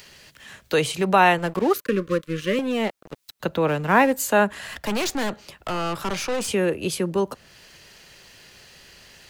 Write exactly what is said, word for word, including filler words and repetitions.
То есть любая нагрузка, любое движение, которое нравится. Конечно, хорошо, если, если был